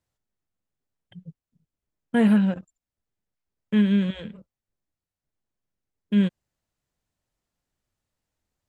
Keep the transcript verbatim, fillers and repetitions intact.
はいはいはい。うんうんうん。うん。